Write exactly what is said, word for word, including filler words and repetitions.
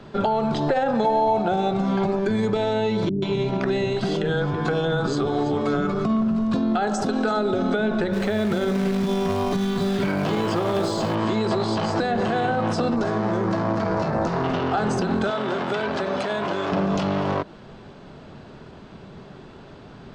und Dämonen über jegliche Personen. Einst wird alle Welt erkennen, Jesus, Jesus ist der Herr zu nennen. Einst wird alle Welt erkennen.